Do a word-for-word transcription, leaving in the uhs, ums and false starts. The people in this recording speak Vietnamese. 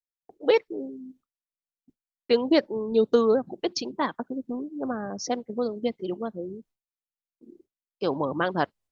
cũng biết tiếng Việt nhiều từ ấy, cũng biết chính tả các thứ, nhưng mà xem cái vô tiếng Việt thì đúng là thấy kiểu mở mang thật.